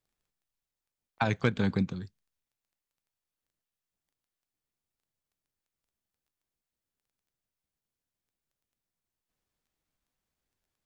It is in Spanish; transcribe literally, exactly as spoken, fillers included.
Ah, cuéntame, cuéntame.